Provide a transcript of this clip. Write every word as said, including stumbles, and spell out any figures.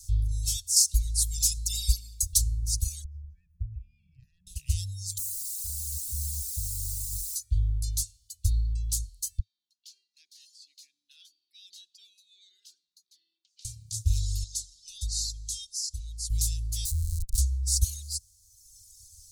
It starts with a D, starts with D, and ends with... I bet you can knock on a door. What can you wash that starts with an F? Starts...